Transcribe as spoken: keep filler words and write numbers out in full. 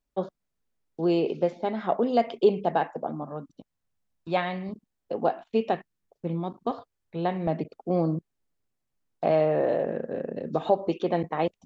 وبس انا هقول لك امتى بقى بتبقى المرات دي. يعني وقفتك في المطبخ لما بتكون آه، بحب كده انت عايز